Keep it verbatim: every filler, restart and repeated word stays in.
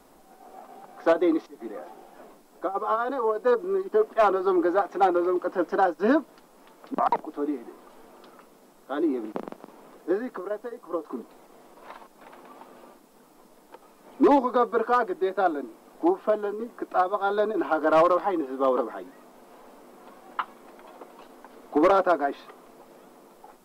كسادين الشفيرة كأبعانة وده إثيوبيا نظام جزاتنا نظام قتلتنا ذهب معك توليه قالي يبني إذا كبرتي كبرتكم نوخ قبر كا قديت علني كوفلني كتابق علني نحجر أورا بحي نزبا أورا بحي كبراتها عايش